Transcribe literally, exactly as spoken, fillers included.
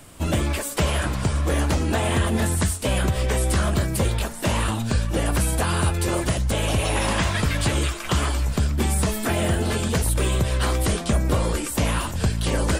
Make a stand where the madness is stand. It's time to take a vow, never stop till the day. Jake, I'll be so friendly and sweet. I'll take your bullies out, kill the